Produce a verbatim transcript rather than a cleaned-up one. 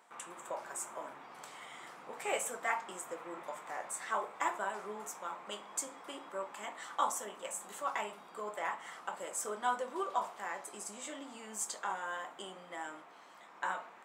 to focus on. Okay, so that is the rule of thirds. However, rules were made to be broken. Oh, sorry, yes, before I go there. Okay, so now the rule of thirds is usually used uh, in um, uh,